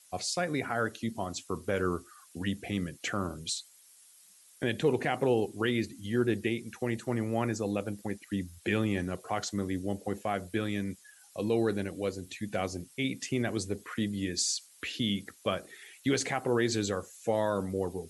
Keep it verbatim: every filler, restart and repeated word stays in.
slightly higher coupons for better repayment terms. And the total capital raised year to date in twenty twenty-one is eleven point three billion dollars, approximately one point five billion dollars lower than it was in two thousand eighteen. That was the previous peak, but U S capital raises are far more